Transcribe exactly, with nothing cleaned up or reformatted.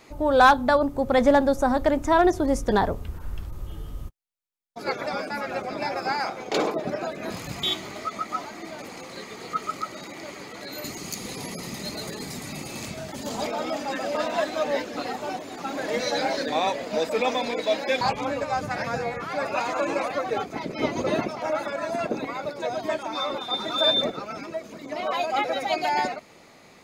Lock down కు ప్రజలందరూ సహకరించాలని సూచిస్తున్నారు.